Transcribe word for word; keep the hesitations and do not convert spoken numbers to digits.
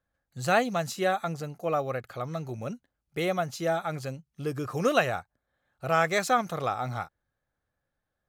जाय मानसिया आंजों कलाबरेट खालामनांगौमोन बे मानसिया आंजों लोगोखौनो लाया। रागायासो हामथारला आंहा!